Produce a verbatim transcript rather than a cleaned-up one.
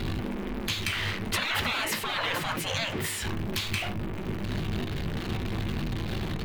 Time is five forty-eight.